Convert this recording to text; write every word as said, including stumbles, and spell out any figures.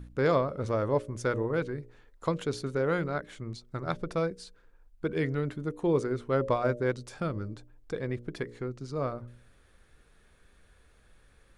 They are, as I have often said already, conscious of their own actions and appetites, but ignorant of the causes whereby they are determined to any particular desire.